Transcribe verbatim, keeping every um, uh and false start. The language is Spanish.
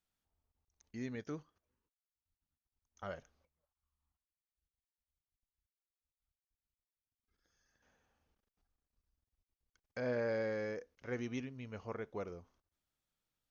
Y dime tú, a ver, eh, revivir mi mejor recuerdo.